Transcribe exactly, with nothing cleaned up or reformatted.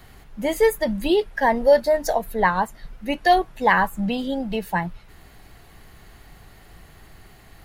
This is the weak convergence of laws without laws being defined.